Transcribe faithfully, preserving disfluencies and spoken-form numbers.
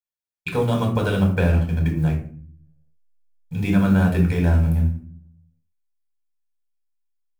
Ikaw na magpadala ng pera kina Midnight. Hindi naman natin kailangan yan.